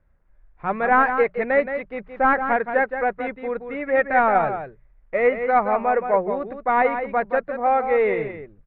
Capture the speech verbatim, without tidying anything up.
हमरा एखने चिकित्सा खर्चक प्रतिपूर्ति भेटल, एहि सँ हमर बहुत पाइक बचत भ गेल।